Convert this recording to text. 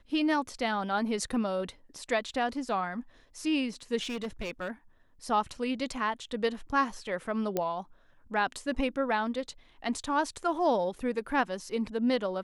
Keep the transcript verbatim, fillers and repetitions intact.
He knelt down on his commode, stretched out his arm, seized the sheet of paper, softly detached a bit of plaster from the wall, wrapped the paper round it, and tossed the whole through the crevice into the middle of